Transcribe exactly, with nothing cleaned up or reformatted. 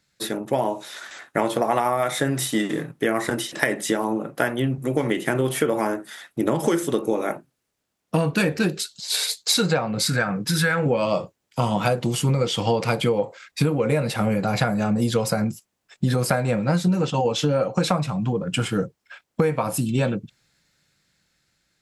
形状，然后去拉拉身体，别让身体太僵了。但您如果每天都去的话，你能恢复得过来。嗯，对对，是这样的，是这样的。之前我嗯还读书那个时候，他就其实我练的强度也大，像你这样的一周三一周三练，但是那个时候我是会上强度的，就是会把自己练的